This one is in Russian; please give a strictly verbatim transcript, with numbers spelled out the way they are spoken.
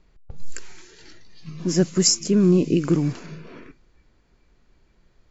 запусти мне игру